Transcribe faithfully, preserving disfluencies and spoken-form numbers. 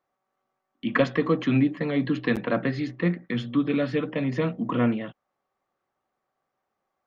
Ikasteko txunditzen gaituzten trapezistek ez dutela zertan izan ukrainar.